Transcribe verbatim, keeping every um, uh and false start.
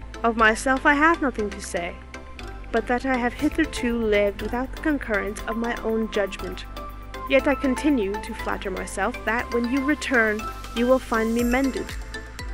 Of myself I have nothing to say, but that I have hitherto lived without the concurrence of my own judgment. Yet I continue to flatter myself that when you return you will find me mended,